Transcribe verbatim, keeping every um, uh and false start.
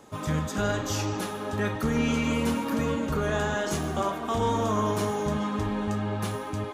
To touch the green, green grass of home.